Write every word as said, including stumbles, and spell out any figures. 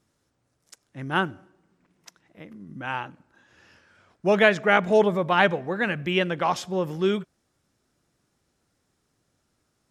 Amen. Amen. Well, guys, grab hold of a Bible. We're going to be in the Gospel of Luke.